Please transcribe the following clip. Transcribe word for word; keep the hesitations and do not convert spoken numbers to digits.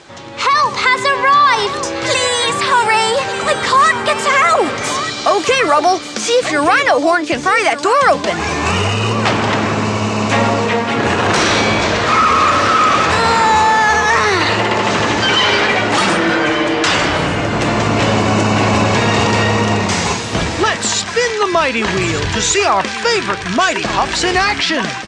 Help has arrived! Please hurry! I can't get out! Okay, Rubble. See if your rhino horn can pry that door open. Let's spin the Mighty Wheel to see our favorite Mighty Pups in action!